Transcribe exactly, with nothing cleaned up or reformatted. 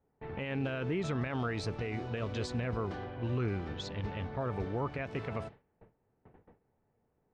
And uh, these are memories that they, they'll just never lose, and, and part of a work ethic of a